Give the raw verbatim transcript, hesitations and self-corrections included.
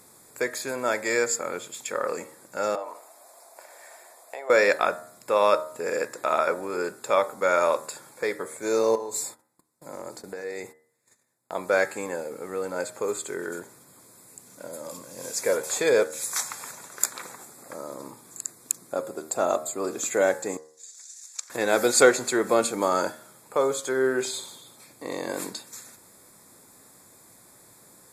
fiction, I guess. Oh, this is Charlie. Um, anyway, I thought that I would talk about paper fills uh, today. I'm backing a, a really nice poster, um, and it's got a chip um, up at the top. It's really distracting. And I've been searching through a bunch of my posters, and